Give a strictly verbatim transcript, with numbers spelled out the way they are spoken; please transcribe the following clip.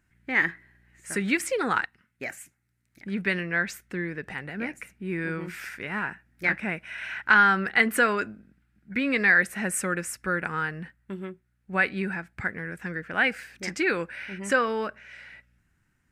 Yeah. So, so you've seen a lot. Yes. Yeah. You've been a nurse through the pandemic. Yes. You've, mm-hmm. yeah. yeah. Okay. Um, and so being a nurse has sort of spurred on mm-hmm. what you have partnered with Hungry for Life yeah. to do. Mm-hmm. So